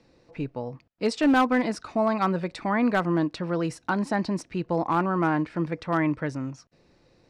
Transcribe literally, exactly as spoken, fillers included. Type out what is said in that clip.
people. ISJA Melbourne is calling on the Victorian government to release unsentenced people on remand from Victorian prisons.